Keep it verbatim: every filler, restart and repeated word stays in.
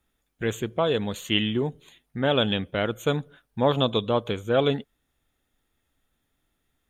Присипаємо сіллю, меленим перцем, можна додати зелень